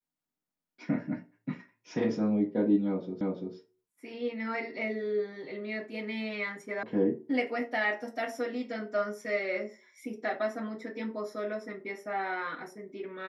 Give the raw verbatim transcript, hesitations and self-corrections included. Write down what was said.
Sí, son muy cariñosos. Sí, no, el, el, el mío tiene ansiedad. Ok. Le cuesta harto estar solito, entonces si está, pasa mucho tiempo solo se empieza a sentir mal.